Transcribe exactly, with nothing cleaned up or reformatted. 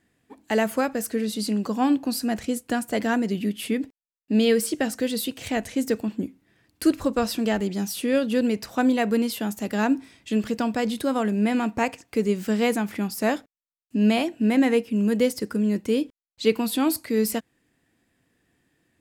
À la fois parce que je suis une grande consommatrice d'Instagram et de YouTube, mais aussi parce que je suis créatrice de contenu. Toute proportion gardée bien sûr, du haut de mes trois mille abonnés sur Instagram, je ne prétends pas du tout avoir le même impact que des vrais influenceurs, mais même avec une modeste communauté, j'ai conscience que certains